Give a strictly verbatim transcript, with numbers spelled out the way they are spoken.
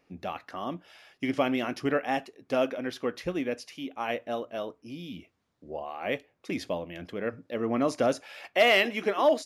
dot com. You can find me on Twitter at Doug underscore Tilley. That's T I L L E Y. Please follow me on Twitter. Everyone else does. And you can also